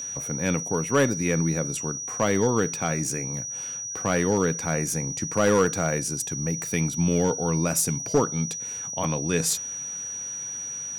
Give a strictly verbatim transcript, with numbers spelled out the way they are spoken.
And of course, right at the end, we have this word prioritizing. Prioritizing. To prioritize is to make things more or less important on a list.